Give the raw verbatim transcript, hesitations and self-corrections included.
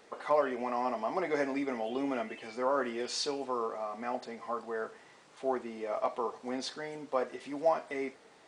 what color you want on them. I'm going to go ahead and leave them aluminum because there already is silver uh, mounting hardware for the uh, upper windscreen, but if you want a